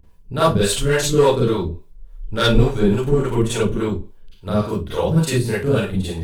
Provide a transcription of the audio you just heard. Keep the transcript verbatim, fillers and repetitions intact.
నా బెస్ట్ ఫ్రెండ్స్లో ఒకరు నన్ను వెన్నుపోటు పొడిచినప్పుడు నాకు ద్రోహం చేసినట్టు అనిపించింది.